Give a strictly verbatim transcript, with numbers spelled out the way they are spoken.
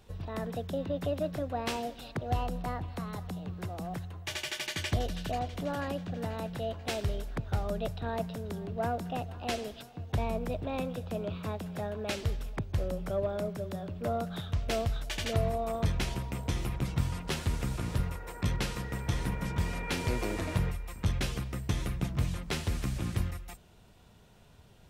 Some to give it, give it away, you end up having more. It's just like a magic penny, hold it tight and you won't get any. Bend it, mend it and you have so many, will go over the floor, floor, floor.